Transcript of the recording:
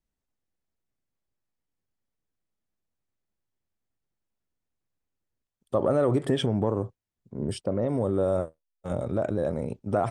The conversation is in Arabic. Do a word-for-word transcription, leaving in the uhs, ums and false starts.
طب انا لو جبت نشا من بره مش تمام ولا؟ آه لا لا، يعني ده